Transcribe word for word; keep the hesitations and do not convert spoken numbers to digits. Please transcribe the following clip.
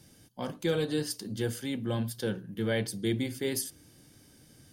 Archaeologist Jeffrey Blomster divides babyface